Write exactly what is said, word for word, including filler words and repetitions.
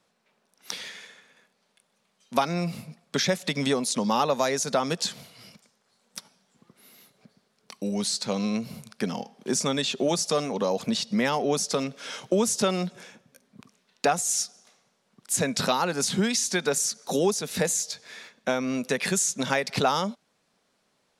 Wann beschäftigen wir uns normalerweise damit? Ostern, genau, ist noch nicht Ostern oder auch nicht mehr Ostern. Ostern, das Zentrale, das höchste, das große Fest ähm, der Christenheit, klar.